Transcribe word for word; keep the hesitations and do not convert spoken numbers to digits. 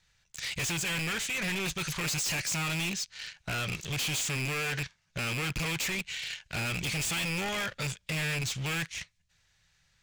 Yeah, so it's Erin Murphy and her newest book, of course, is Taxonomies, um, which is from Word uh, Word Poetry. Um, you can find more of Erin's work